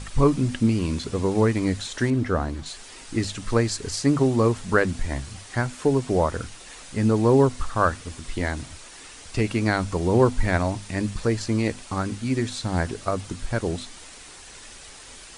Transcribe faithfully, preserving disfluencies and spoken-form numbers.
A potent means of avoiding extreme dryness is to place a single loaf bread pan, half full of water, in the lower part of the piano, taking out the lower panel and placing it on either side of the pedals.